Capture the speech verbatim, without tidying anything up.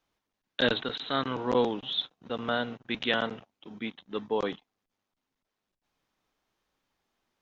As the sun rose, the man began to beat the boy.